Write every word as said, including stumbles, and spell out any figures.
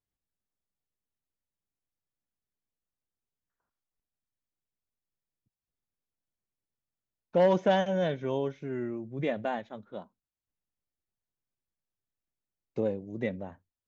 高三的时候是五点半上课，对，五点半。